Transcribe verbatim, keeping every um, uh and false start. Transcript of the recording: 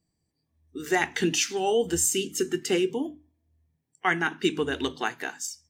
that control the seats at the table are not people that look like us.